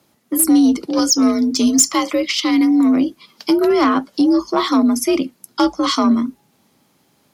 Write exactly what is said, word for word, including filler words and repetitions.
Smith was born James Patrick Shannon Murray and grew up in Oklahoma City, Oklahoma.